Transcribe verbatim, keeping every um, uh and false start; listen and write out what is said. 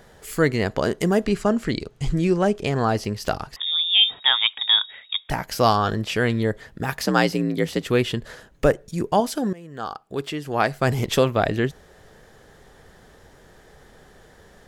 For example, it might be fun for you, and you like analyzing stocks, tax law, and ensuring you're maximizing your situation, but you also may not, which is why financial advisors